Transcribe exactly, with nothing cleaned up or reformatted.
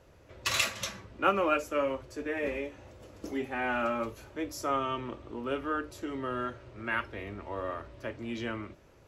Nonetheless, though, today we have I think some liver tumor mapping or technetium